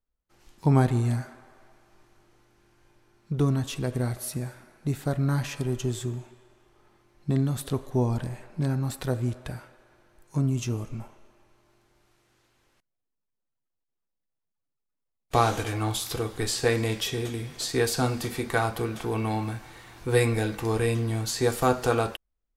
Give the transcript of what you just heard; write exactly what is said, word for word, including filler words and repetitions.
O Maria, donaci la grazia di far nascere Gesù nel nostro cuore, nella nostra vita, ogni giorno. Padre nostro che sei nei cieli, sia santificato il tuo nome, venga il tuo regno, sia fatta la tua